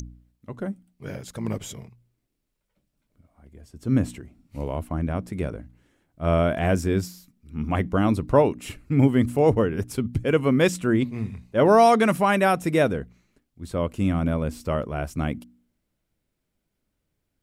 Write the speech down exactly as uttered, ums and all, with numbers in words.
Okay. Yeah, it's coming up soon. I guess it's a mystery. We'll all find out together. Uh, as is Mike Brown's approach moving forward. It's a bit of a mystery mm. that we're all going to find out together. We saw Keon Ellis start last night.